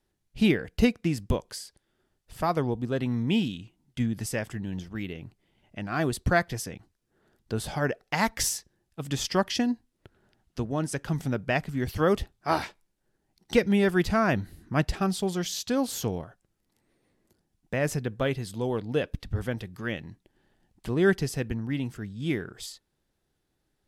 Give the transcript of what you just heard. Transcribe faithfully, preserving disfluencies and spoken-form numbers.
Here, take these books. Father will be letting me do this afternoon's reading, and I was practicing. Those hard acts of destruction, the ones that come from the back of your throat, ah, get me every time. My tonsils are still sore. Baz had to bite his lower lip to prevent a grin. Deliritus had been reading for years.